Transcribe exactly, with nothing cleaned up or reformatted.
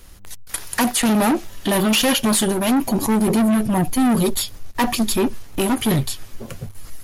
Actuellement, la recherche dans ce domaine comprend des développements théoriques, appliqués et empiriques.